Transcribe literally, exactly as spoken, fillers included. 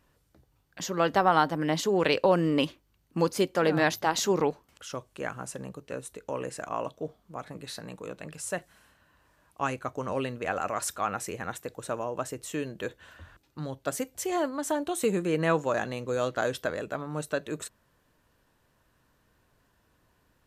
sulla oli tavallaan tämmöinen suuri onni, mutta sitten oli Joo. myös tämä suru. Shokkiahan se niin kuin tietysti oli se alku, varsinkin se niin kuin jotenkin se aika, kun olin vielä raskaana siihen asti, kun se vauva sitten syntyi. Mutta sitten siihen mä sain tosi hyviä neuvoja niin kuin joltain ystäviltä. Mä muistan, että yksi